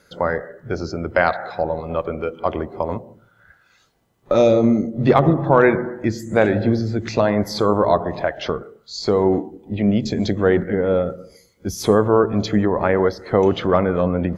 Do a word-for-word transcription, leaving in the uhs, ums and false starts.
That's why this is in the bad column and not in the ugly column. Um, the ugly part is that it uses a client-server architecture. So you need to integrate a, a server into your iOS code to run it on an